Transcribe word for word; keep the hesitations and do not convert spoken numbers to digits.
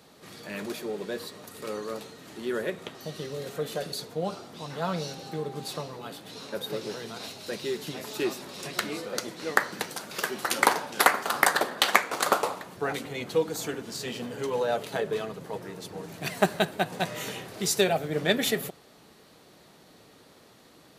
And wish you all the best for uh, the year ahead. Thank you. We appreciate your support ongoing and build a good, strong relationship. Absolutely. Thank you very much. Thank you. Cheers. Cheers. Thank you. Thank you. Brendan, can you talk us through the decision who allowed K B onto the property this morning? He stirred up a bit of membership.